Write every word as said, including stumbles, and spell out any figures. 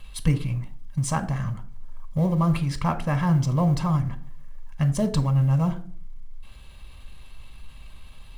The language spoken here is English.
speaking, and sat down. All the monkeys clapped their hands a long time, and said to one another,